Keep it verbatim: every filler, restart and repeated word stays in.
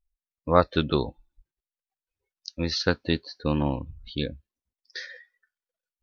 what to do. We set it to null here.